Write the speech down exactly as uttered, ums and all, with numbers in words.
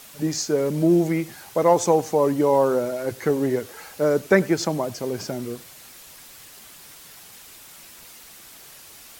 this uh, movie, but also for your uh, career. Uh, thank you so much, Alessandro.